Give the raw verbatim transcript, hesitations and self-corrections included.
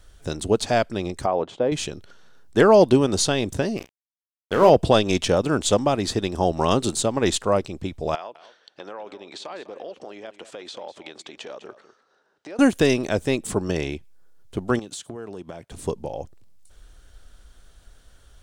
what's happening in College Station, they're all doing the same thing. They're all playing each other, and somebody's hitting home runs, and somebody's striking people out, and they're all getting excited, but ultimately you have to face off against each other. The other thing, I think, for me, to bring it squarely back to football,